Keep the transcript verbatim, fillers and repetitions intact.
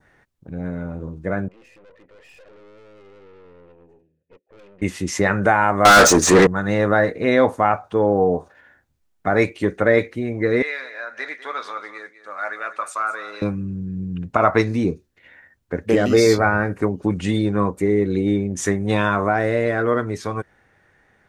eh, grandissimo tipo saloon, e quindi si, si andava, si, si rimaneva e ho fatto parecchio trekking e addirittura sono arri- arrivato a fare mm, parapendio perché aveva Bellissimo. anche un cugino che li insegnava e allora mi sono